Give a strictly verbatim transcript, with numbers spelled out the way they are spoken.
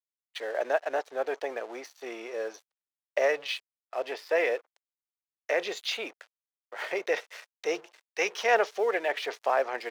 Sure, and that and that's another thing that we see is Edge. I'll just say it. Edge is cheap, right? They they they can't afford an extra five hundred